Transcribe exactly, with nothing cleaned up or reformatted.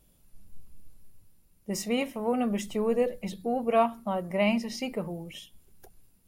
De swier ferwûne bestjoerder is oerbrocht nei it Greense sikehûs.